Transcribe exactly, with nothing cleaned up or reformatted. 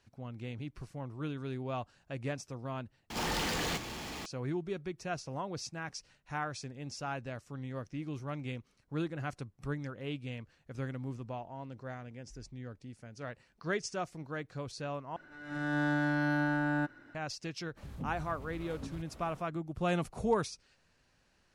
one game. He performed really, really well against the run. So he will be a big test, along with Snacks Harrison inside there for New York. The Eagles' run game really going to have to bring their A game if they're going to move the ball on the ground against this New York defense. All right, great stuff from Greg Cosell and all. Stitcher, iHeartRadio, TuneIn, Spotify, Google Play, and of course,